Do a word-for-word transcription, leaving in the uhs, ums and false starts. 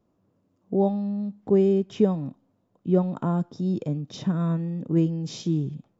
Wong Kwei Cheong Yong Ah Kee and Chen Wen Hsi